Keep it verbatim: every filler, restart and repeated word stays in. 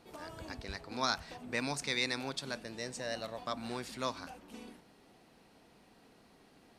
a, a quien le acomoda. Vemos que viene mucho la tendencia de la ropa muy floja.